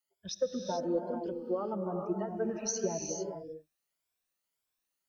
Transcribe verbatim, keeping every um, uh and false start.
Estatutària contractual amb l'entitat beneficiària.